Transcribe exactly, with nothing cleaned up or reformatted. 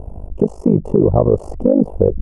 just see too how those skins fit